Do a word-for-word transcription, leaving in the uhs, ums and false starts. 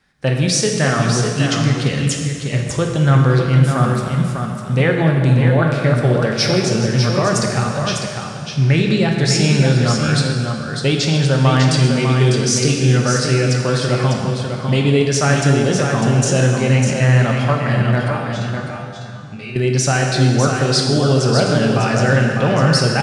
that if you sit down with each of your kids and put the numbers in front of them, they're going to be more careful with their choices in regards to college. Maybe after seeing those numbers, they change their mind to maybe go to a state university that's closer to home. Maybe they decide to live at home instead of getting an apartment in their college town. Maybe they decide to work for the school as a resident advisor in the dorm, so that